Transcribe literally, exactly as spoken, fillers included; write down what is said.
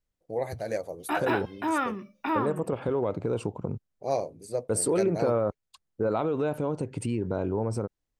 وراحت عليها خلاص، تمام حلوة. بالنسبه لي. كان ليا فترة حلوة بعد كده شكرا. اه بالظبط بس يعني قول لي كان اه. انت، الالعاب اللي ضيع فيها وقتك كتير بقى اللي هو مثلا